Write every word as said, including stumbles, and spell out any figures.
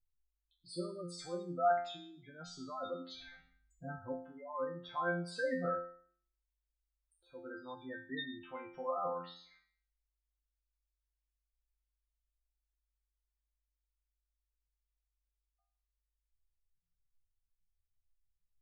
So let's swing back to Genesis Island, and hope we are in time to save her. Let's hope it has not yet been twenty-four hours.